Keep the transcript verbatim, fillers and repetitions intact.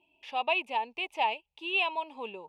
সবাই জানতে চায় কি এমন হলো।